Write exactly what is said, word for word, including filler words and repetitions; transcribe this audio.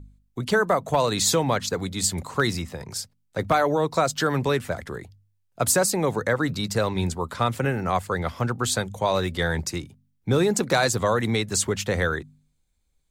We care about quality so much that we do some crazy things, like buy a world-class German blade factory. Obsessing over every detail means we're confident in offering a one hundred percent quality guarantee. Millions of guys have already made the switch to Harry.